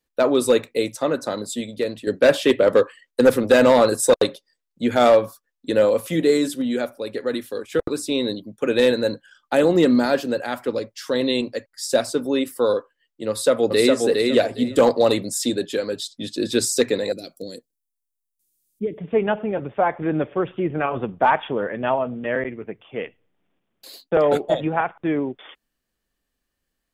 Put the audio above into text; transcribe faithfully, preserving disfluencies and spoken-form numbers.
that was like a ton of time. And so you could get into your best shape ever. And then from then on, it's like you have, you know, a few days where you have to like get ready for a shirtless scene and you can put it in. And then I only imagine that after like training excessively for, you know, several days, several that, days yeah, you days. don't want to even see the gym. It's, it's just sickening at that point. Yeah, to say nothing of the fact that in the first season I was a bachelor and now I'm married with a kid. So you have to